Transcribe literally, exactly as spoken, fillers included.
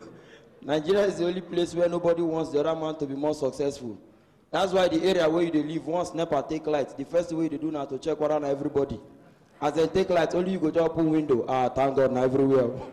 Nigeria is the only place where nobody wants the other man to be more successful. That's why the area where you live, once NEPA take light, the first way they do now to check around everybody. As they take light, only you go to open window. Ah, thank God, now everywhere.